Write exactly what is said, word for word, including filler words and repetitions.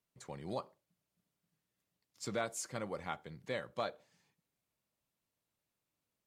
twenty-one. So that's kind of what happened there. But